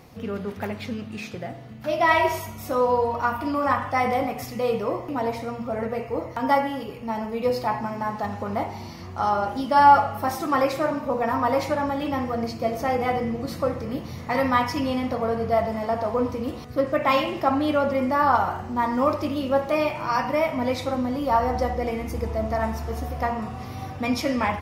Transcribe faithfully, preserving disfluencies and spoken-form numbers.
ಇರೋದು collection ಇಷ್ಟಿದೆ. Hey guys, so afternoon ಆಗ್ತಾ ಇದೆ, ನೆಕ್ಸ್ಟ್ ಡೇ ಇದು, ಮಲ್ಲೇಶ್ವರಂ ಹೊರಡಬೇಕು. ಹಂಗಾಗಿ ನಾನು ವಿಡಿಯೋ ಸ್ಟಾರ್ಟ್ ಮಾಡೋಣ ಅಂತ ಅನ್ಕೊಂಡೆ. ಈಗ ಫಸ್ಟ್ ಮಲ್ಲೇಶ್ವರಂ ಹೋಗೋಣ. ಮಲ್ಲೇಶ್ವರಂ ಅಲ್ಲಿ ನನ್ಗೆ ಒಂದಿಷ್ಟು ಕೆಲಸ ಇದೆ, ಅದನ್ನ ಮುಗಿಸ್ಕೊಳ್ತೀನಿ. ಅಂದ್ರೆ ಮ್ಯಾಚಿಂಗ್ ಏನೇನು ತಗೊಳ್ಳೋದಿದೆ ಅದನ್ನೆಲ್ಲ ತಗೊಳ್ತೀನಿ. ಸ್ವಲ್ಪ ಟೈಮ್ ಕಮ್ಮಿ ಇರೋದ್ರಿಂದ ನಾನು ನೋಡ್ತೀನಿ ಇವತ್ತೇ ಆದ್ರೆ ಮಲ್ಲೇಶ್ವರಂ ಅಲ್ಲಿ ಯಾವ್ಯಾವ ಜಾಗದಲ್ಲಿ ಏನೇನು ಸಿಗುತ್ತೆ ಅಂತ ನಾನು ಸ್ಪೆಸಿಫಿಕ್ ಆಗಿ ಮೆನ್ಷನ್ ಮಾಡ್ತೀನಿ.